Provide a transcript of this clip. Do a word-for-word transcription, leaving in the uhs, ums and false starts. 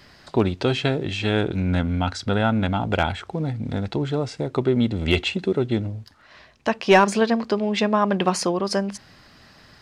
Líto, že, že ne, Maxmilián nemá brášku? Ne, netoužila si jakoby mít větší tu rodinu? Tak já vzhledem k tomu, že mám dva sourozence,